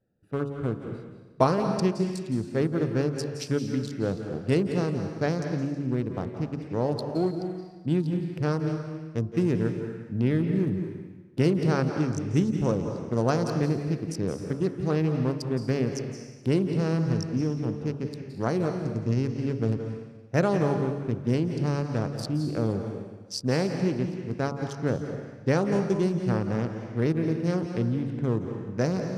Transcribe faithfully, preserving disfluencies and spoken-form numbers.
First purchase. Buying tickets to your favorite events shouldn't be stressful. Game Time is a fast and easy way to buy tickets for all sports, music, comedy, and theater near you. Game Time is the place for the last-minute ticket sales. Forget planning months in advance. Game Time has deals on tickets right up to the day of the event. Head on over to game time dot co. Snag tickets without the stress. Download the Game Time app, create an account, and use code THAT